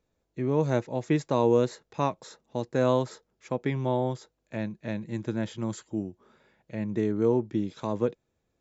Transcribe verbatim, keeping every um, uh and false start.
it will have office towers, parks, hotels, shopping malls and an international school and they will be covered